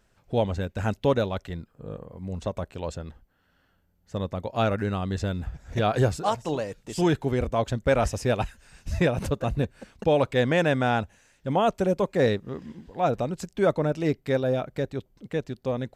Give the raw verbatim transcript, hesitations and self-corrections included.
huomasin, että hän todellakin mun satakiloisen, sanotaanko aerodynaamisen ja, ja suihkuvirtauksen perässä siellä, siellä tota, niin polkee menemään. Ja mä ajattelin, että okei, laitetaan nyt sitten työkoneet liikkeelle ja ketjut, ketjut on niin